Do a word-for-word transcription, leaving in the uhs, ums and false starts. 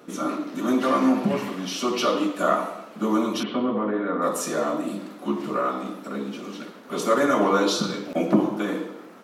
Diventeranno un posto di socialità dove non ci sono barriere razziali, culturali, religiose. Questa arena vuole essere un ponte